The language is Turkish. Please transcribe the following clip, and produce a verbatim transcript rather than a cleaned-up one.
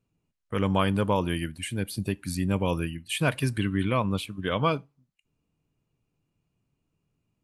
Böyle mind'e bağlıyor gibi düşün. Hepsini tek bir zihne bağlıyor gibi düşün. Herkes birbiriyle anlaşabiliyor ama